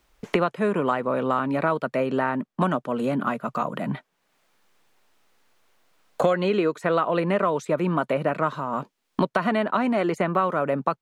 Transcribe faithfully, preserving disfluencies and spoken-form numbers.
ottivat höyrylaivoillaan ja rautateillään monopolien aikakauden. Corneliuksella oli nerous ja vimma tehdä rahaa, mutta hänen aineellisen vaurauden